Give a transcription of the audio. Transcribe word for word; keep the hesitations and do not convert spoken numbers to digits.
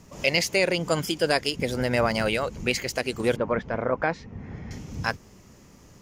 En este rinconcito de aquí, que es donde me he bañado yo, veis que está aquí cubierto por estas rocas.